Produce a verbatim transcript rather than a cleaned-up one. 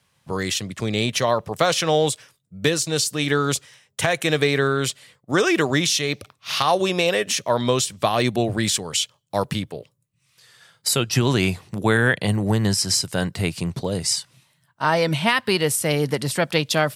collaboration between H R professionals, business leaders, tech innovators, really to reshape how we manage our most valuable resource, our people. So, Julie, where and when is this event taking place? I am happy to say that Disrupt H R